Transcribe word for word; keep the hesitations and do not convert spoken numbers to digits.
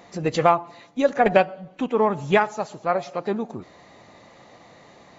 de ceva, El care dă tuturor viața, suflarea și toate lucrurile.